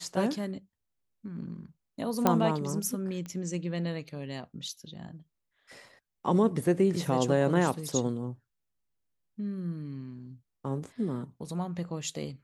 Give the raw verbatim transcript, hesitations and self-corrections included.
Baştaki hani hmm. Ya o zaman belki bizim Senden samimiyetimize güvenerek öyle yapmıştır yani. Ama bize değil, Bizle çok Çağlayan'a konuştuğu yaptı için. onu. Hmm. Anladın mı? O zaman pek hoş değil.